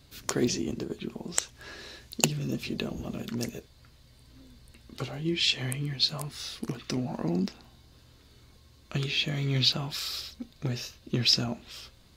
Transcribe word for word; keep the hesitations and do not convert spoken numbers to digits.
crazy individuals, even if you don't want to admit it. But are you sharing yourself with the world? Are you sharing yourself with yourself?